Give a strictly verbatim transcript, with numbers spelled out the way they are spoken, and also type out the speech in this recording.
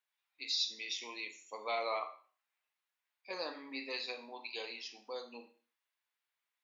isem-is ur yeffeḍ ara, alammi d azamul gar yizumal n umulli.